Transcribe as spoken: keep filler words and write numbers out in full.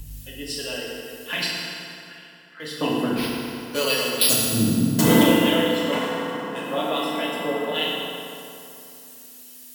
I just did a high press conference earlier on the show. We got there and right past the transport plant.